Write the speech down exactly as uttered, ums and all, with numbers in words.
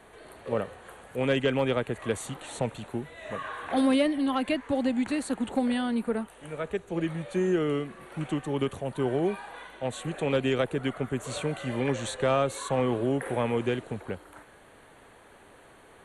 Voilà. On a également des raquettes classiques, sans picot. Voilà. En moyenne, une raquette pour débuter, ça coûte combien, Nicolas? Une raquette pour débuter euh, coûte autour de trente euros. Ensuite, on a des raquettes de compétition qui vont jusqu'à cent euros pour un modèle complet.